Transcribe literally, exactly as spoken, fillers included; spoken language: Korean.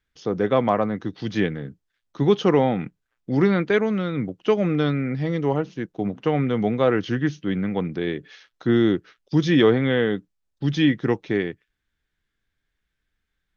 그래서 내가 말하는 그 구지에는 그것처럼 우리는 때로는 목적 없는 행위도 할 수 있고 목적 없는 뭔가를 즐길 수도 있는 건데 그 굳이 여행을 굳이 그렇게